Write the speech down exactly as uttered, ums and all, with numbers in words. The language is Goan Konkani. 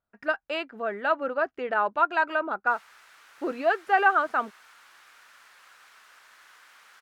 शाळेंतलो एक व्हडलो भुरगो तिडावपाक लागलो म्हाका. फुर्योज जालों हांव सामको.